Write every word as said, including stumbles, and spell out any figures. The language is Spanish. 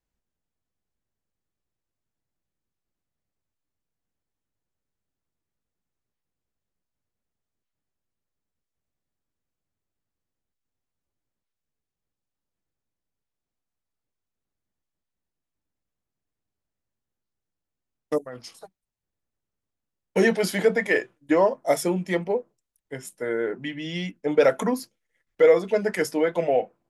No manches. Oye, pues fíjate que yo hace un tiempo, este, viví en Veracruz, pero haz de cuenta que estuve como